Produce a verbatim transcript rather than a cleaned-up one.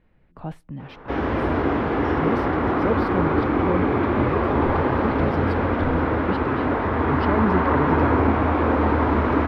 Kostenersparnis. Selbst wenn die Traktoren und Elektromotoren nicht ersetzt werden, richtig. Entscheidend sind aber die Daten.